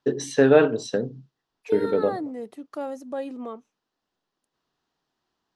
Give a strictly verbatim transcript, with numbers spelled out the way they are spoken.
E sever misin çörük adam? Yani, Türk kahvesi bayılmam.